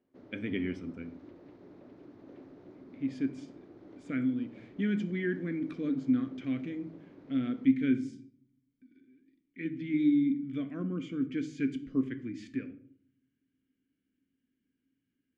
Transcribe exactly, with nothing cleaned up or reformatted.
I think I hear something. He sits silently. You know, it's weird when Clug's not talking, uh, because it, the the armor sort of just sits perfectly still.